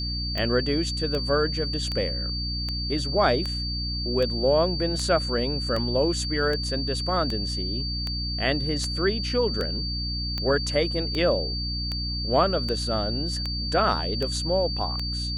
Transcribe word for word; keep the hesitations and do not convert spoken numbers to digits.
and reduced to the verge of despair. His wife, who had long been suffering from low spirits and despondency, and his three children were taken ill. One of the sons died of smallpox,